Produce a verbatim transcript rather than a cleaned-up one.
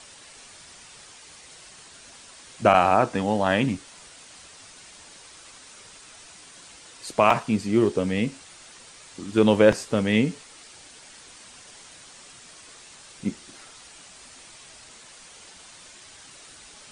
Dá, tem online. Sparking Zero também. Xenoverse também.